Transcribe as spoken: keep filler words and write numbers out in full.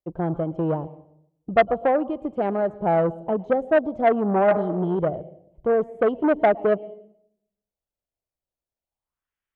content to yet. But before we get to Tamara's post, I'd just love to tell you more about Native. They're a safe and effective